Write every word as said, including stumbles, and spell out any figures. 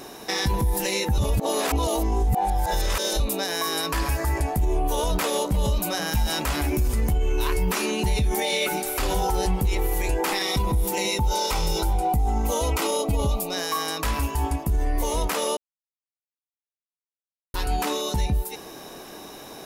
Flavor, oh, oh, oh, mama. Oh, oh, oh, mama. I think they ready for a different kind of flavor. Oh, oh, oh, mama. Oh, oh. I know they feel